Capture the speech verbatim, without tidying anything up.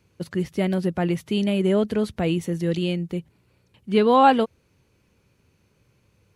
los cristianos de Palestina y de otros países de Oriente. Llevó a los